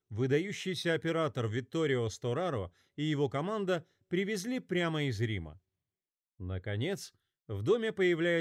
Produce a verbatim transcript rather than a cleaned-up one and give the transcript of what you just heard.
Выдающийся оператор Витторио Стораро и его команда привезли прямо из Рима. Наконец, в доме появляется